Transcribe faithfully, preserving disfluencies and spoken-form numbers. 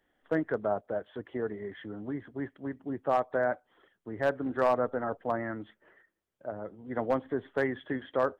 think about that security issue. And we we we, we thought that. We had them drawn up in our plans. Uh, you know, once this phase two start